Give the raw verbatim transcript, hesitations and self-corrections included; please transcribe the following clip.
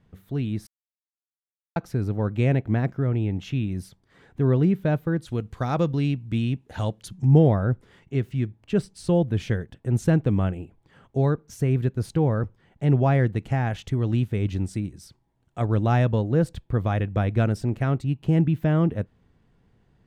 fleece, boxes of organic macaroni and cheese, the relief efforts would probably be helped more if you just sold the shirt and sent the money, or saved at the store and wired the cash to relief agencies. A reliable list provided by Gunnison County can be found at